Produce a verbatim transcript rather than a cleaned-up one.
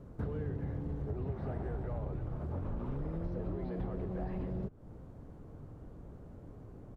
Cleared. But it looks like they're gone. Send Rita target back.